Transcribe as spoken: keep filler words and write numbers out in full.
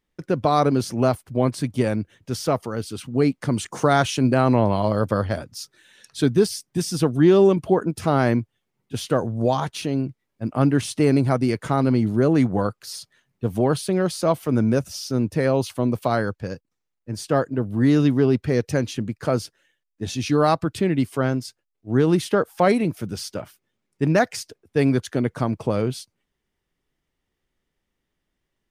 At the bottom is left once again to suffer as this weight comes crashing down on all of our heads. So this, this is a real important time to start watching and understanding how the economy really works, divorcing ourselves from the myths and tales from the fire pit, and starting to really, really pay attention, because this is your opportunity, friends. Really start fighting for this stuff. The next thing that's going to come close